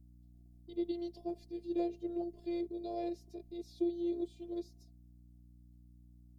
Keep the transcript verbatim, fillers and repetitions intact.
Il est limitrophe des villages de Lompré au nord-est et Sohier au sud-ouest.